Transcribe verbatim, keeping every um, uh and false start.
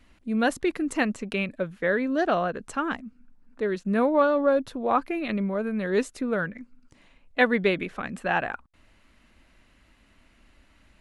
You must be content to gain a very little at a time. There is no royal road to walking any more than there is to learning. Every baby finds that out.